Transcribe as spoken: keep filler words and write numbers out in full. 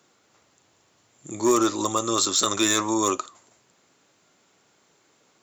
город ломоносов санкт петербург